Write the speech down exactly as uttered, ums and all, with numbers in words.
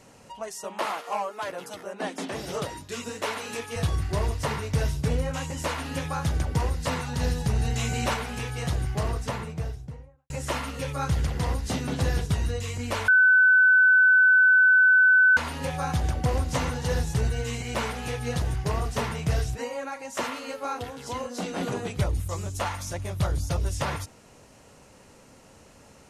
Play some mind all night until the next day. Hood. Do the ditty if you want to, because then I can see if I want to. Just do the ditty if you want to, because then I can see if I want to. Just do the ditty if I want to. Just do the ditty if you want to, because then I can see if I want to. Here we go from the top, second verse of the same.